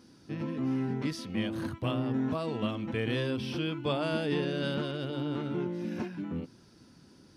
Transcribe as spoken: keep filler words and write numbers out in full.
И смех пополам перешибая.